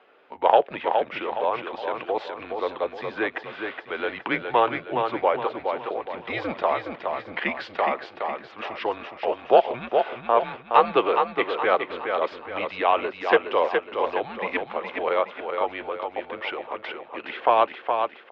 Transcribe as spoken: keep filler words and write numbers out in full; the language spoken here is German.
überhaupt nicht auf dem Schirm waren, Christian Drosten, Sandra Zizek, Melanie Brinkmann und so weiter und so fort. In diesen Tagen, diesen Kriegstagen, inzwischen schon auf Wochen, haben andere Experten das mediale Zepter übernommen, die ebenfalls vorher kaum jemand auf dem Schirm hatte. Erich Fahrt,